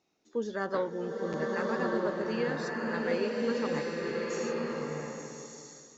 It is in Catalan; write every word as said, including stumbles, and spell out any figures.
Disposarà d'algun punt de càrrega de bateries a vehicles elèctrics.